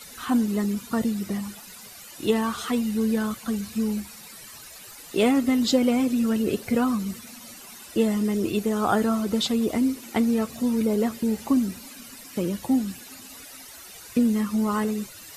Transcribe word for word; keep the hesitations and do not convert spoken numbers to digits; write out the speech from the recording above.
حملا قريبا. يا حي يا قيوم يا ذا الجلال والإكرام، يا من إذا أراد شيئا أن يقول له كن فيكون، إنه عليك